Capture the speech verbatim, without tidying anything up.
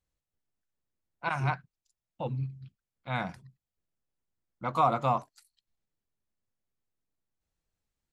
อ่าฮะผมอ่าแล้วก็แล้วก็